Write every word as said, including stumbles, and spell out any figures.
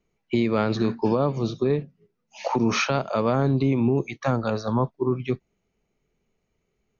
hibanzwe ku bavuzwe kurusha abandi mu itangazamakuru ryo